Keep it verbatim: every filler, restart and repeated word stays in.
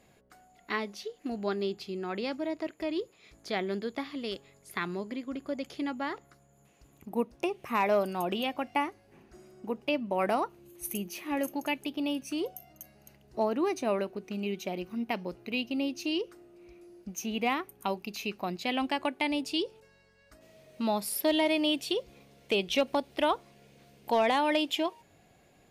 आज मु बनैछि नड़िया बरा तरकारी। चलंतु ताहले सामग्री गुड़िक देखि नबा। गोटे फाड़ नड़िया कटा, गोटे बड़ सिझा आलू को काटिकी नैछि, अरुआ चाउल को तीन रु चार घंटा बतुरेकी नैछि, जीरा आउ किछि कंचा लंका कटा नैछि, मसला रे नैछि तेजपत्र, कला अलैच,